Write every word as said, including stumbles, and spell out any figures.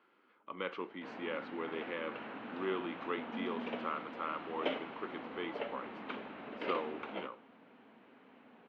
a Metro P C S where they have really great deals from time to time, or even Crickett's base price. So, you know,